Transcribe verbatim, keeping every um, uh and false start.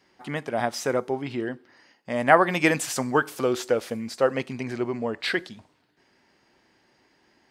document that I have set up over here. And now we're going to get into some workflow stuff and start making things a little bit more tricky.